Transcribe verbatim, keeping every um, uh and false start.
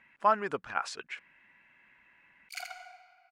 Find me the passage.